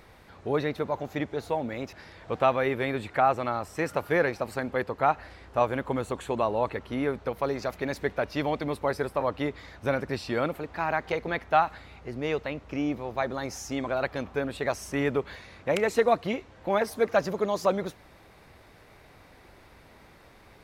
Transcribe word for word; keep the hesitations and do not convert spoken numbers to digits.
Hoje a gente foi para conferir pessoalmente. Eu tava aí vendo de casa na sexta-feira, a gente tava saindo para ir tocar. Tava vendo que começou com o show da Loki aqui, então eu falei, já fiquei na expectativa. Ontem meus parceiros estavam aqui, Zaneta e Cristiano. Eu falei, caraca, e aí como é que tá? Eles, meu, tá incrível, vibe lá em cima, a galera cantando, chega cedo. E aí já chegou aqui com essa expectativa que os nossos amigos